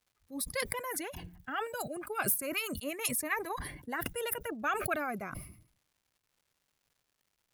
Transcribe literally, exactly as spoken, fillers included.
ᱯᱩᱥᱴᱟᱹᱜ ᱠᱟᱱᱟ ᱡᱮ ᱟᱢ ᱫᱚ ᱩᱱᱠᱩᱣᱟᱜ ᱥᱮᱨᱮᱧ ᱮᱱᱮᱡ ᱥᱮᱬᱟ ᱫᱚ ᱞᱟᱹᱠᱛᱤ ᱞᱮᱠᱟᱛᱮ ᱵᱟᱢ ᱠᱚᱨᱟᱣ ᱮᱫᱟ ᱾